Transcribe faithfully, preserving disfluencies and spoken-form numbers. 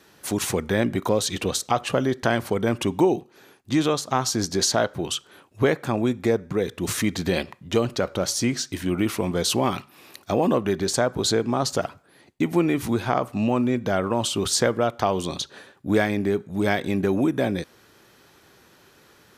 food for them because it was actually time for them to go. Jesus asked his disciples, where can we get bread to feed them? John chapter six, if you read from verse one. And one of the disciples said, Master, even if we have money that runs to several thousands, we are in the, we are in the wilderness.